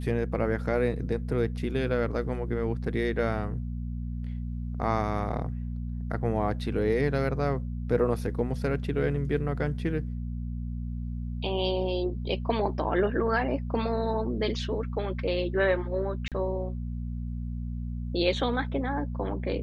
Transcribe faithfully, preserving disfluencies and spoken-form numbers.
opciones para viajar en- dentro de Chile, la verdad como que me gustaría ir a, a, a como a Chiloé, la verdad, pero no sé cómo será Chiloé en invierno acá en Chile. Eh, es como todos los lugares como del sur, como que llueve mucho y eso más que nada, como que